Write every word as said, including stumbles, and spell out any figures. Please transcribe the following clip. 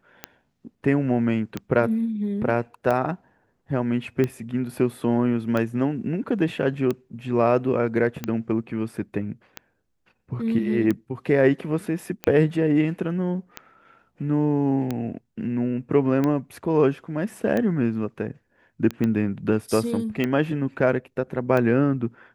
tem um momento para Uhum. para estar realmente perseguindo seus sonhos, mas não nunca deixar de, de lado a gratidão pelo que você tem. Porque, Uhum. porque é aí que você se perde, aí entra no, no, num problema psicológico mais sério mesmo, até, dependendo da situação. Porque Sim. imagina o cara que tá trabalhando,